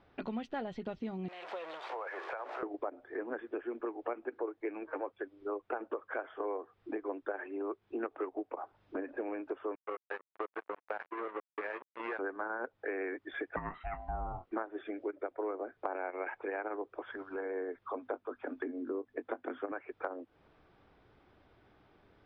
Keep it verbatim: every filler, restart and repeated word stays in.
¿Cómo está la situación en el pueblo? Pues está preocupante, es una situación preocupante porque nunca hemos tenido tantos casos de contagio y nos preocupa. En este momento son de contagio lo que hay y además eh, se están haciendo más de cincuenta pruebas para rastrear a los posibles contactos que han tenido estas personas que están